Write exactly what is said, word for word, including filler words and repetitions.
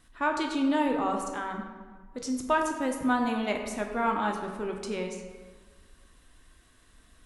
"How did you know?" asked Anne, but in spite of her smiling lips, her brown eyes were full of tears.